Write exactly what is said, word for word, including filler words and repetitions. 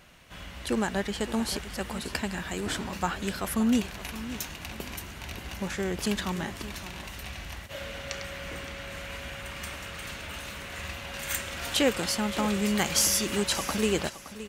就买了这些东西，再过去看看还有什么吧。一盒蜂蜜，我是经常买。这个相当于奶昔，有巧克力的。